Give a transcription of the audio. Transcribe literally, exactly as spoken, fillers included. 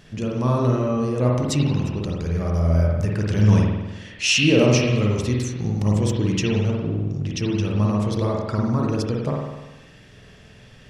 germană era puțin cunoscută în perioada aia de către noi. Și eram și îndrăgostit, am fost cu liceul meu, cu liceul german, am fost la cam marile spectacole.